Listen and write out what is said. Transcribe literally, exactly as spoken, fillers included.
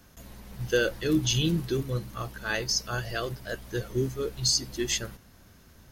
The Eugene Dooman Archives are held at the Hoover Institution.